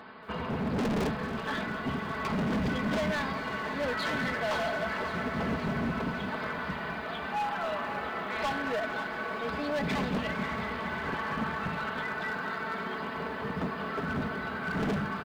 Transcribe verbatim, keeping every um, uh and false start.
啊，明天啊，我有去那个公园，也是因为太远。